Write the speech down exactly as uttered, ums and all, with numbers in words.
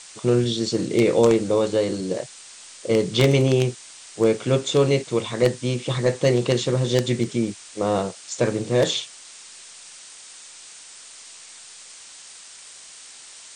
تكنولوجيز ال إيه آي اللي هو زي الجيميني وكلود سونيت والحاجات دي. في حاجات تانية كده شبه جات جي بي تي، ما استخدمتهاش.